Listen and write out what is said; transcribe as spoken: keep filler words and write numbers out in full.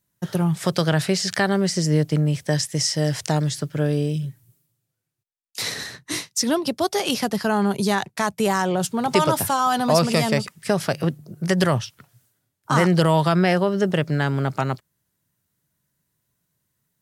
Φωτογραφίσεις κάναμε στις δύο τη νύχτα, στις εφτά και μισή το πρωί. Συγγνώμη, και πότε είχατε χρόνο για κάτι άλλο? Ας πούμε, να πάω να φάω ένα μεσημεριανό? Όχι, όχι, όχι. Ποιο φα... Δεν τρως. Α. Δεν τρώγαμε. Εγώ δεν πρέπει να ήμουν πάνω.